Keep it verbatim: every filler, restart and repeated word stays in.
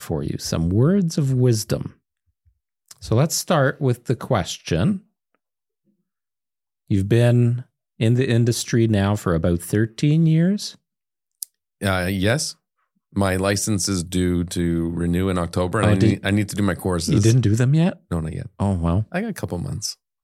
for you, some words of wisdom. So let's start with the question. You've been in the industry now for about thirteen years? Uh, yes. My license is due to renew in October, and oh, I, did, need, I need to do my courses. You didn't do them yet? No, not yet. Oh, well. I got a couple months.